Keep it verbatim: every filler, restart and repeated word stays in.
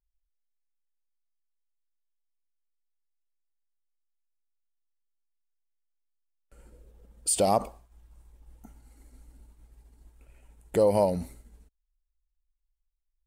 Stop. Go home.